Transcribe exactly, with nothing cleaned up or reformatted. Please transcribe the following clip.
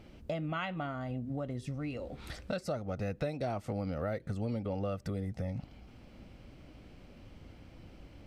in my mind, what is real. Let's talk about that. Thank God for women, right? Because women gonna love through anything.